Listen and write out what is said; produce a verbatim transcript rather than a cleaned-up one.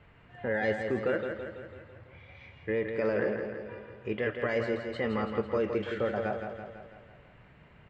Rice cooker red কালারের, এটার price হচ্ছে মাত্র পঁয়ত্রিশশো টাকা।